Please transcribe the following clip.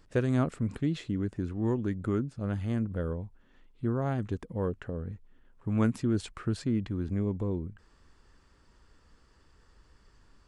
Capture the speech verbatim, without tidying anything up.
Setting out from Clichy with his worldly goods on a hand-barrow, he arrived at the oratory, from whence he was to proceed to his new abode.